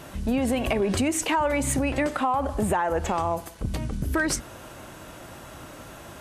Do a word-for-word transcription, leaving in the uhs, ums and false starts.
using a reduced calorie sweetener called xylitol. First,